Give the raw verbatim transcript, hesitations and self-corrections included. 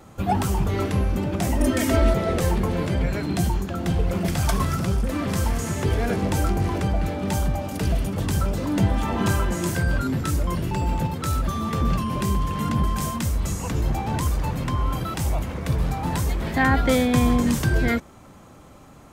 Sa atin.